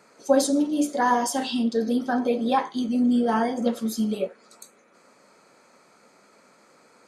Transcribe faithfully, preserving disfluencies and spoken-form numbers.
Fue suministrada a sargentos de infantería y de unidades de fusileros.